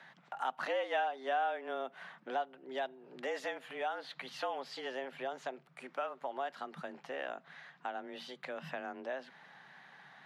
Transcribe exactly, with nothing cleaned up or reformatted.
Après, il y a, y a une, là, y a des influences qui sont aussi des influences qui peuvent pour moi être empruntées à la musique finlandaise.